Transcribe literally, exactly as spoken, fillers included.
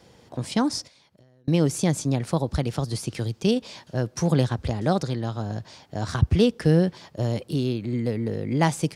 confiance, mais aussi un signal fort auprès des forces de sécurité euh, pour les rappeler à l'ordre et leur euh, rappeler que euh, et le, le, la sécurité